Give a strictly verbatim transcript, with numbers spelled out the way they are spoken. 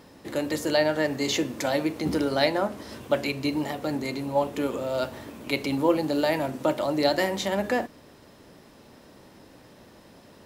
contest the line out and they should drive it into the line out, but it didn't happen. They didn't want to uh, get involved in the line out. But on the other hand, Shanaka,